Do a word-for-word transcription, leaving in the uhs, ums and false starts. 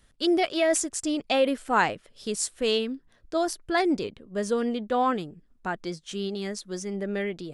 In the year sixteen eighty-five, his fame, though splendid, was only dawning, but his genius was in the meridian.